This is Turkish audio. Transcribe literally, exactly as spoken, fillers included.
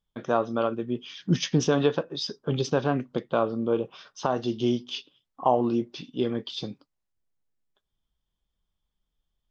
lazım herhalde. Bir üç bin sene önce öncesine falan gitmek lazım böyle sadece geyik avlayıp yemek için.